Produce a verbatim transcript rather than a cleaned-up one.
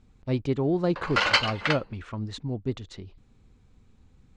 They did all they could to divert me from this morbidity.